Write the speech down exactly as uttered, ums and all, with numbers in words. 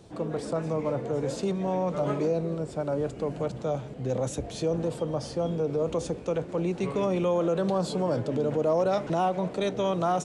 Conversando con el progresismo, también se han abierto puertas de recepción de información desde otros sectores políticos y lo valoremos en su momento, pero por ahora nada concreto, nada